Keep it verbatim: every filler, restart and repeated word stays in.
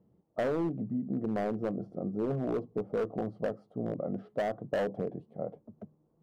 Allen Gebieten gemeinsam ist ein sehr hohes Bevölkerungswachstum und eine starke Bautätigkeit.